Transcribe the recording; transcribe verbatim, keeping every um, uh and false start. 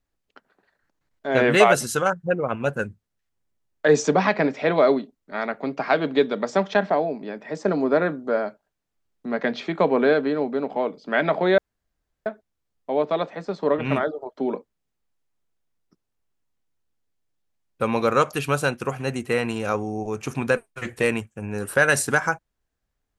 طب آه، ليه بعد. بس السباحه حلوه عامه؟ السباحه كانت حلوه قوي، انا كنت حابب جدا، بس انا ما كنتش عارف اعوم. يعني تحس ان المدرب آه، ما كانش فيه قابليه بينه وبينه خالص، مع ان اخويا هو ثلاث حصص والراجل كان امم. عايزه في بطوله. طب ما جربتش مثلا تروح نادي تاني او تشوف مدرب تاني؟ ان فعلا السباحه